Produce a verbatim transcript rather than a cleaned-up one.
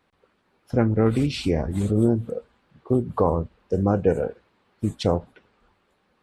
From Rhodesia, you remember — good God, the murderer! He choked.